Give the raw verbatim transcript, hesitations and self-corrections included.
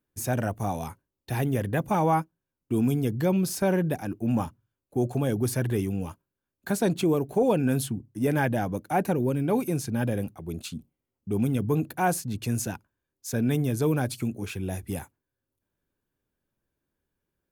sarrafawa ta hanyar dafawa domin ya gamsar da al'umma ko kuma ya gusar da yunwa. Kasancewar kowannensu yana da buƙatar wani nau'in sinadarin abinci domin ya bunƙasa jikinsa sannan ya zauna cikin ƙoshin lafiya.